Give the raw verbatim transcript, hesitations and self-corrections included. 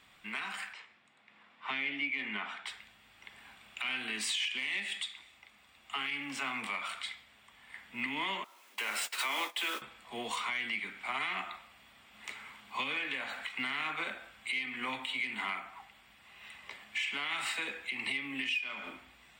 Nacht, heilige Nacht. Alles schläft, einsam wacht. Nur das traute, hochheilige Paar, holder Knabe im lockigen Haar, schlafe in himmlischer Ruh.